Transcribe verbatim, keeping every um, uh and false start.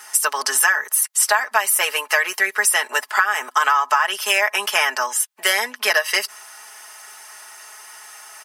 Desserts. Start by saving thirty-three percent with Prime on all body care and candles. Then get a fifty